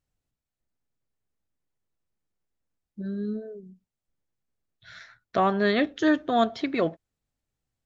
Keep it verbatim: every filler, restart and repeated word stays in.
음, 나는 일주일 동안 티비 없,